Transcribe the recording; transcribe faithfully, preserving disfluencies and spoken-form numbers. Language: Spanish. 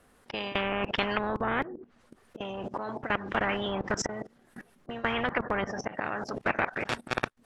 que, que no van, eh, compran por ahí, entonces me imagino que por eso se acaban súper rápido.